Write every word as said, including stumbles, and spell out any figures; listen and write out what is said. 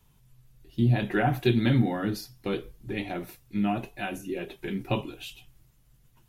He had drafted memoirs, but they have not as yet been published.